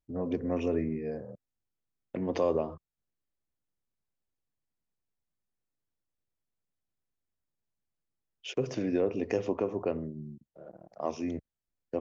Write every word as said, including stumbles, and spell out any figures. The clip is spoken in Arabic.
من وجهة نظري المتواضعة. شفت فيديوهات لكافو. كافو كان عظيم.